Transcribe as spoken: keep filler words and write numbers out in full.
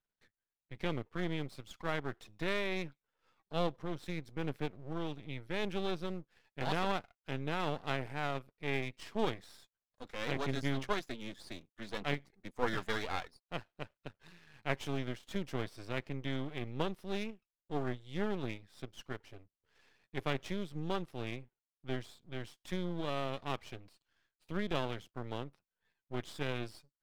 Become a premium subscriber today. All proceeds benefit world evangelism. And awesome. now, I, and now I have a choice. Okay, I what is do, the choice that you see presented I, before your very eyes? Actually, there's two choices. I can do a monthly or a yearly subscription. If I choose monthly, there's there's two uh, options. three dollars per month, which says